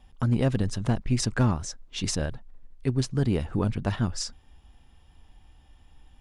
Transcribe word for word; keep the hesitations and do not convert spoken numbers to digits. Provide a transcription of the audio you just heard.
"On the evidence of that piece of gauze," she said. "It was Lydia who entered the house."